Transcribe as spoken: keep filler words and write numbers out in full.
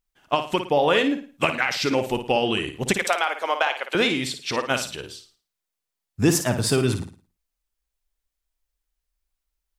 of football in the National Football League. We'll take a time out and come on back after these short messages. This episode is